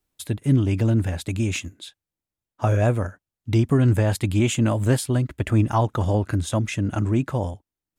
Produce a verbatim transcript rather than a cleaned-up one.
in legal investigations. However, deeper investigation of this link between alcohol consumption and recall